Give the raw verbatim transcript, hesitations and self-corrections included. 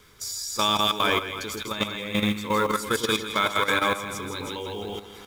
saw like just playing games or especially Clash Royale since it went global.